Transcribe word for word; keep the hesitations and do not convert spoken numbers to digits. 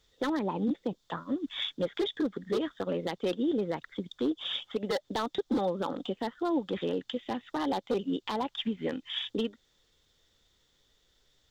à la mi-septembre. Mais ce que je peux vous dire sur les ateliers et les activités, c'est que de, dans toutes nos zones, que ça soit au grill, que ça soit à l'atelier, à la cuisine, les